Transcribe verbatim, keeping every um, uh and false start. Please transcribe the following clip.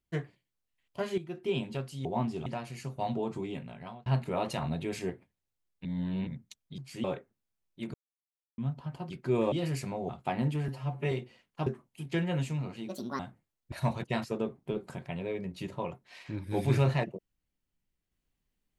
它是一个电影叫《记忆》，我忘记了，大师是黄渤主演的。然后它主要讲的就是，嗯，一直有一个什么，他他一个业是什么我，反正就是他被他就真正的凶手是一个警官。我这样说都都可感觉都有点剧透了，我不说太多。